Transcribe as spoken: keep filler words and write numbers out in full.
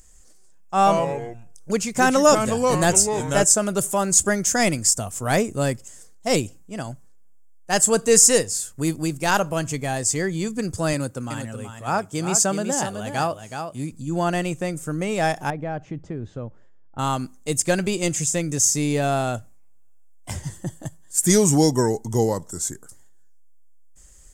Um, um which you kind of love, love, and that's love. that's some of the fun spring training stuff, right? Like, hey, you know, that's what this is. We've we've got a bunch of guys here. You've been playing with the minor league clock. Give me some of that. Like I'll, like I'll. You you want anything from me? I I got you too. So, um, it's gonna be interesting to see. Uh, Steals will go go up this year.